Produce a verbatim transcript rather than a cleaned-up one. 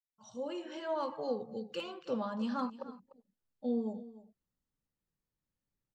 거의 회화하고 뭐 게임도 많이 하고 어